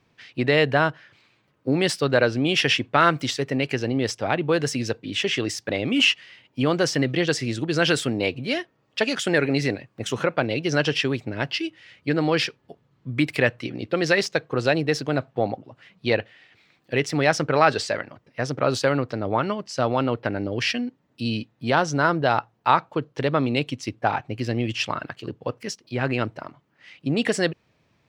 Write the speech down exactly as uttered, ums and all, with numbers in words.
Ideja je da umjesto da razmišljaš i pamtiš sve te neke zanimljive stvari, bolje da si ih zapišeš ili spremiš i onda se ne brineš da si ih izgubi. Znaš da su negdje, čak i ako su neorganizirane, nek su hrpa negdje, znači da će uvijek naći i onda možeš biti kreativni. I to mi je zaista kroz zadnjih deset godina pomoglo. Jer, recimo, ja sam prelazio s Evernote. Ja sam prelazio s Evernote na OneNote, sa OneNote na Notion i ja znam da ako treba mi neki citat, neki zanimljivi članak ili podcast, ja ga imam tamo. I nikad se ne